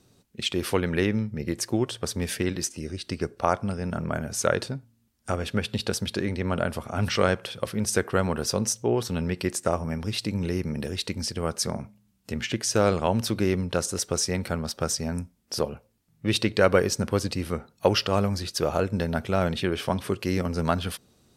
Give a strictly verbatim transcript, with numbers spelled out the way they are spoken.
Ich stehe voll im Leben, mir geht's gut. Was mir fehlt, ist die richtige Partnerin an meiner Seite. Aber ich möchte nicht, dass mich da irgendjemand einfach anschreibt auf Instagram oder sonst wo, sondern mir geht's darum, im richtigen Leben, in der richtigen Situation, dem Schicksal Raum zu geben, dass das passieren kann, was passieren soll. Wichtig dabei ist, eine positive Ausstrahlung sich zu erhalten, denn na klar, wenn ich hier durch Frankfurt gehe und so manche